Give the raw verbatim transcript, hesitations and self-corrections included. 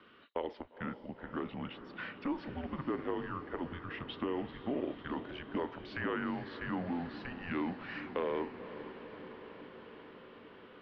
Awesome, good. Well, congratulations. Tell us a little bit about how your kind of leadership styles evolved, you know, because you've gone from C I O, C O O, C E O, uh,